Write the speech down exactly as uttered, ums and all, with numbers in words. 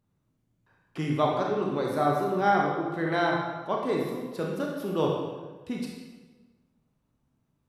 Kỳ vọng các nỗ lực ngoại giao giữa Nga và Ukraine có thể giúp chấm dứt xung đột, thị